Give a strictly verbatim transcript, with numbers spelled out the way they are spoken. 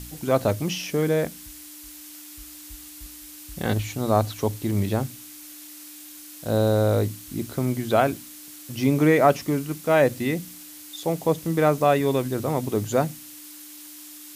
Çok güzel takmış. Şöyle. Yani şuna da artık çok girmeyeceğim. Ee, yıkım güzel. Jean Grey açgözlülük gayet iyi. Son kostüm biraz daha iyi olabilirdi ama bu da güzel.